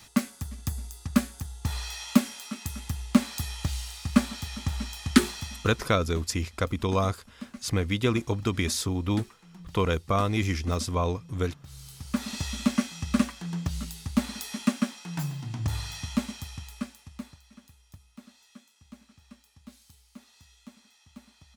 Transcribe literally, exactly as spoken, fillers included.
V predchádzajúcich kapitolách sme videli obdobie súdu, ktoré Pán Ježiš nazval veľ...